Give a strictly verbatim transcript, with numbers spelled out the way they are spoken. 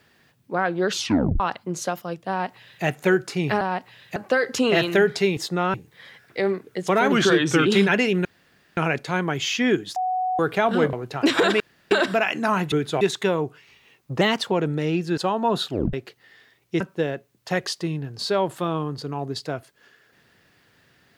wow, you're hot and stuff like that. At thirteen. Uh, at thirteen. At thirteen. It's not. Um, it's when I was crazy. At thirteen, I didn't even know how to tie my shoes. I wear cowboy oh. all the time. I mean, but I now I have boots on. Just go, that's what amazes. It's almost like it's that texting and cell phones and all this stuff.